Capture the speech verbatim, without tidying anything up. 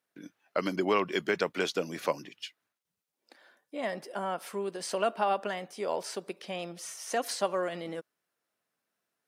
I mean, the world a better place than we found it. Yeah, and uh, through the solar power plant, you also became self-sovereign in a